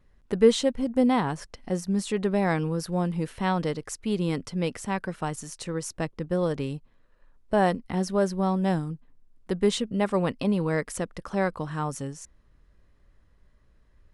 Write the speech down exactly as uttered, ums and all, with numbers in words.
The bishop had been asked, as Mister de Baron was one who found it expedient to make sacrifices to respectability, but, as was well known, the bishop never went anywhere except to clerical houses.